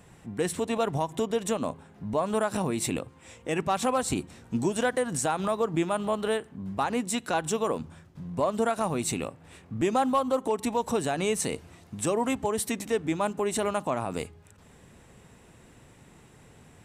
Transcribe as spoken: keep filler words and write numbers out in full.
বৃহস্পতিবার ভক্তদের জন্য বন্ধ রাখা হয়েছিল। এর পাশাপাশি গুজরাটের জামনগর বিমানবন্দরের বাণিজ্যিক কার্যক্রম বন্ধ রাখা হয়েছিল। বিমানবন্দর কর্তৃপক্ষ জানিয়েছে জরুরি পরিস্থিতিতে বিমান পরিচালনা করা হবে।